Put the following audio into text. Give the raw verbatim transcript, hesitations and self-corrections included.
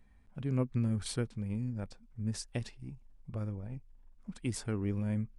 I do not know certainly that Miss Etty, by the way, what is her real name?